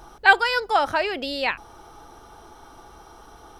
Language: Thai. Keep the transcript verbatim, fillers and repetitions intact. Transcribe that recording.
เราก็ยังโกรธเขาอยู่ดีอ่ะ